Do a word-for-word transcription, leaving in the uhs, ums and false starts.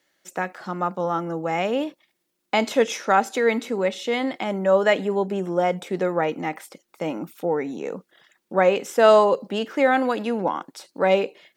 that come up along the way, and to trust your intuition and know that you will be led to the right next thing for you, right? So be clear on what you want, right?